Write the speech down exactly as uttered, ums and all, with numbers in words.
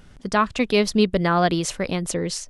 The doctor gives me banalities for answers.